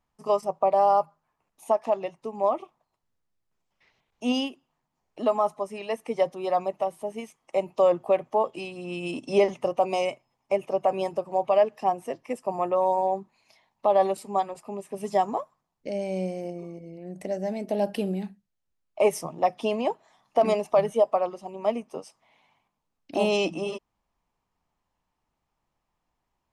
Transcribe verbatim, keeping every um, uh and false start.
riesgosa para sacarle el tumor y lo más posible es que ya tuviera metástasis en todo el cuerpo y, y el tratame- el tratamiento como para el cáncer, que es como lo, para los humanos, ¿cómo es que se llama? Eh, el tratamiento a la quimio. Eso, la quimio, también es Ujú. parecida para los animalitos. Ok. Y,